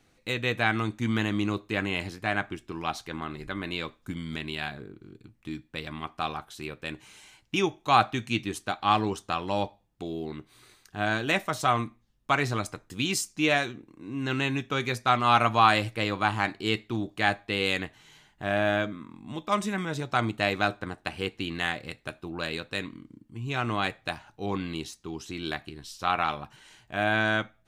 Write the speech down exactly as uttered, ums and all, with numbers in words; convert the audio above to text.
edetään noin kymmenen minuuttia, niin eihän sitä enää pysty laskemaan. Niitä meni jo kymmeniä tyyppejä matalaksi, joten tiukkaa tykitystä alusta loppuun. Leffassa on pari sellaista twistiä, no ne nyt oikeastaan arvaa ehkä jo vähän etukäteen, öö, mutta on siinä myös jotain, mitä ei välttämättä heti näe, että tulee, joten hienoa, että onnistuu silläkin saralla. Öö,